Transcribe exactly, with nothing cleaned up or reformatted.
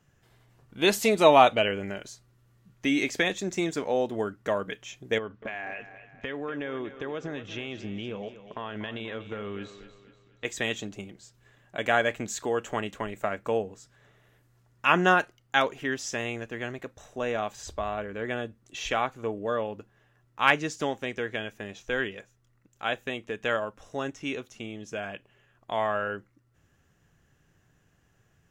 This team's a lot better than those. The expansion teams of old were garbage. They were bad. There were no, there wasn't a James Neal on many of those expansion teams. A guy that can score twenty, twenty-five goals. I'm not out here saying that they're going to make a playoff spot or they're going to shock the world. I just don't think they're going to finish thirtieth. I think that there are plenty of teams that are